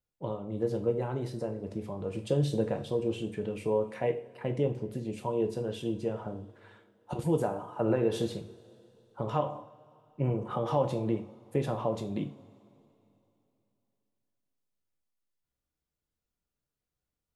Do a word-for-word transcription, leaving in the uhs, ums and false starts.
呃，你的整个压力是在那个地方的，去真实的感受就是觉得说开开店铺自己创业真的是一件很很复杂很累的事情，很耗，嗯，很耗精力，非常耗精力。